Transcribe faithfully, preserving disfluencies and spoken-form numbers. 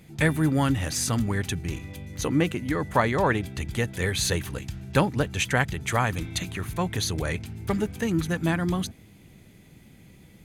Everyone has somewhere to be, so make it your priority to get there safely. Don't let distracted driving take your focus away from the things that matter most.